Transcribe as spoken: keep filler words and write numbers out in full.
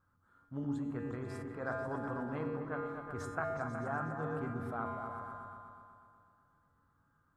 Musiche e testi che raccontano un'epoca che sta cambiando e che di fatto